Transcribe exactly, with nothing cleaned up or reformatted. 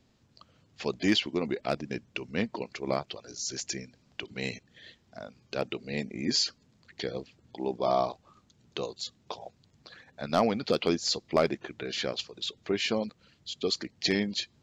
For this, we're going to be adding a domain controller to an existing domain, and that domain is kelv global dot com. And now we need to actually supply the credentials for this operation. So just click change